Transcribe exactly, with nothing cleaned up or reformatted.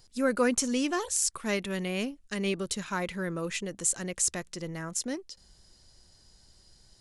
"You are going to leave us?" cried Renee, unable to hide her emotion at this unexpected announcement.